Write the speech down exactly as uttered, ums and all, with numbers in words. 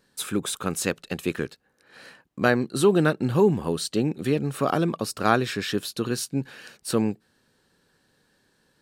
Flugskonzept entwickelt. Beim sogenannten Home-Hosting werden vor allem australische Schiffstouristen zum